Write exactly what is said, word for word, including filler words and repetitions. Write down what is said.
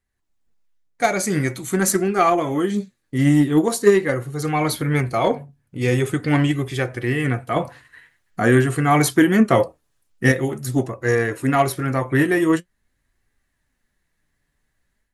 Cara, assim, eu tu- fui na segunda aula hoje e eu gostei, cara. Eu fui fazer uma aula experimental e aí eu fui com um amigo que já treina e tal. Aí hoje eu fui na aula experimental. É, eu- desculpa, é, fui na aula experimental com ele e hoje